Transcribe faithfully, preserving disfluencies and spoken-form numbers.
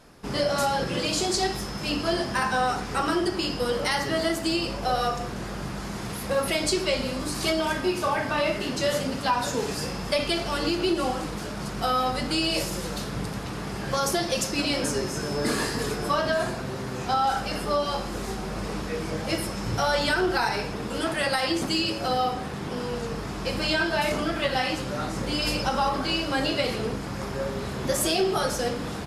The uh, relationships people uh, among the people as well as the uh, uh, friendship values cannot be taught by a teacher in the classrooms. That can only be known uh, with the personal experiences. Further, uh, if uh, if a young guy do not realize the uh, if a young guy do not realize the about the money value, the same person